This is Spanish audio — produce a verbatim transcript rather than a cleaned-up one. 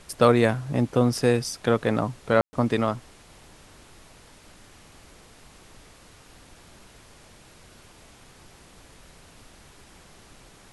historia, entonces creo que no, pero continúa.